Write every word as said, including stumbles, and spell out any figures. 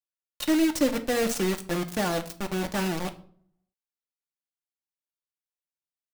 Turning to the Pharisees themselves for their diet,